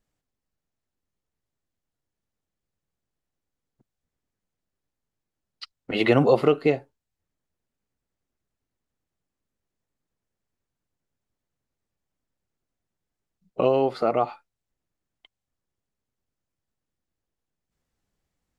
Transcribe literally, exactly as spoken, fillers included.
مش جنوب افريقيا؟ اه بصراحة.